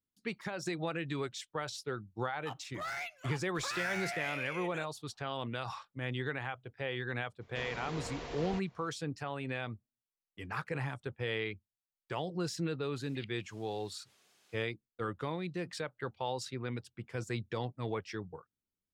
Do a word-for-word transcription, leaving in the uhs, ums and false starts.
because they wanted to express their gratitude because they were staring this down and everyone else was telling them, no, man, you're going to have to pay. You're going to have to pay. And I was the only person telling them, you're not going to have to pay. Don't listen to those individuals. Okay. They're going to accept your policy limits because they don't know what you're worth.